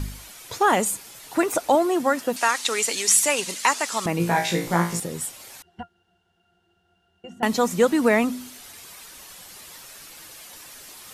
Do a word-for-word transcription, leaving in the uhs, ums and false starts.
Plus, Quince only works with factories that use safe and ethical manufacturing practices. Essentials you'll be wearing